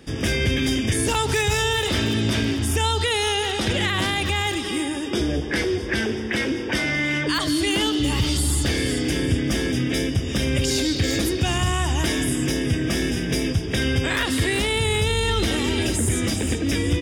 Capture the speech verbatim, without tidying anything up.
So good, so good, I got you. I feel nice, like sugar spice. I feel nice.